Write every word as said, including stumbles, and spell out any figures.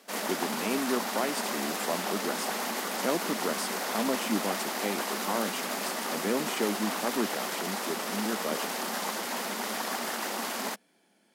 with the Name Your Price tool from Progressive. Tell Progressive how much you want to pay for car insurance, and they'll show you coverage options within your budget.